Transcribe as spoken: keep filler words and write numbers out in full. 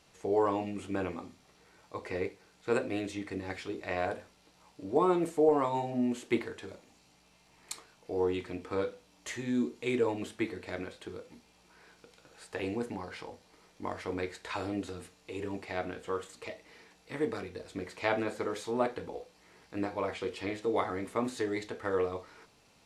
four ohms minimum. Okay, so that means you can actually add one four ohm speaker to it. Or you can put two eight ohm speaker cabinets to it. Staying with Marshall. Marshall makes tons of eight ohm cabinets, or ca everybody does, makes cabinets that are selectable. And that will actually change the wiring from series to parallel.